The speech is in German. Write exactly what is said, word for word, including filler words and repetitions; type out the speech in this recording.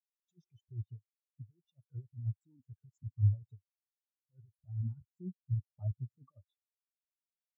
Tischgespräche, die Botschaft der Reformation für Christen von heute. Folge zweiundachtzig, im Zweifel für Gott.